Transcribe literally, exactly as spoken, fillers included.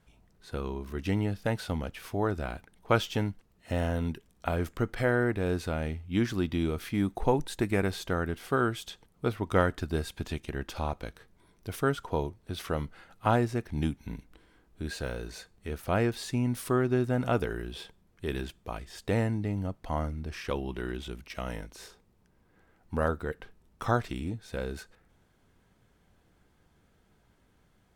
So Virginia, thanks so much for that question. And I've prepared, as I usually do, a few quotes to get us started first with regard to this particular topic. The first quote is from Isaac Newton, who says, "If I have seen further than others, it is by standing upon the shoulders of giants." Margaret Carty says,